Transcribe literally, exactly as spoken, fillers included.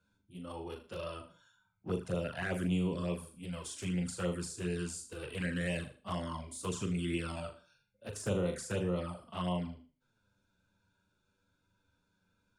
you know, with the with the avenue of, you know, streaming services, the internet, um, social media, et cetera, et cetera. Um,